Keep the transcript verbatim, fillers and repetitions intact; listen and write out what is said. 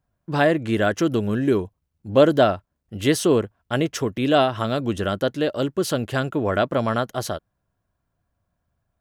भायर गिराच्यो दोंगुल्ल्यो, बरदा, जेसोर आनी छोटिला हांगा गुजरातांतले अल्पसंख्यांक व्हडा प्रमाणांत आसात.